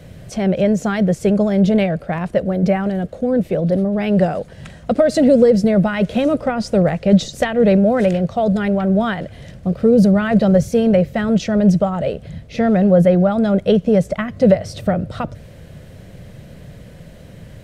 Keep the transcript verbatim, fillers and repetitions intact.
Him inside the single-engine aircraft that went down in a cornfield in Marengo. A person who lives nearby came across the wreckage Saturday morning and called nine one one. When crews arrived on the scene, they found Sherman's body. Sherman was a well-known atheist activist from Pop.